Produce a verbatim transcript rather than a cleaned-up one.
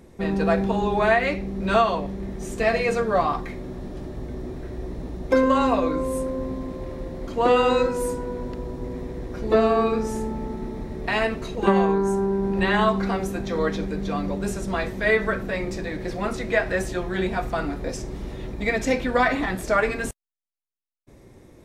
Did I pull away? No. Steady as a rock. Close. Close. Close. And close. Now comes the George of the Jungle. This is my favorite thing to do, because once you get this, you'll really have fun with this. You're going to take your right hand, starting in the